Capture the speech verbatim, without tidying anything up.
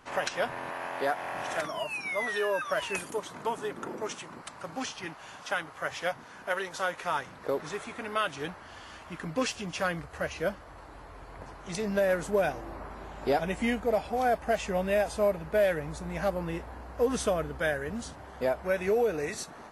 pressure. Yeah. Just turn that off. As long as the oil pressure is above, above the combustion, combustion chamber pressure, everything's okay. Cool. Because if you can imagine, your combustion chamber pressure is in there as well. Yeah. And if you've got a higher pressure on the outside of the bearings than you have on the other side of the bearings, yeah, where the oil is,